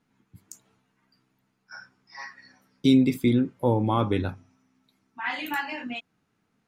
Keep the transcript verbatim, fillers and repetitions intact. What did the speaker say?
In the film Oh Ma Bella!